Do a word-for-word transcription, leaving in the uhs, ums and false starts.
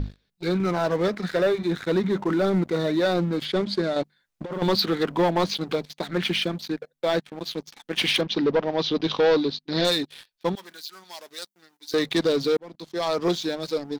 لأن العربيات الخليجي الخليجي كلها متهيئة إن الشمس بره مصر غير جوه مصر. أنت ما تستحملش الشمس اللي قاعد في مصر، ما تستحملش الشمس اللي بره مصر دي خالص نهائي. فهم بينزلوا لهم عربيات من- زي كده، زي برضه في ع- روسيا مثلا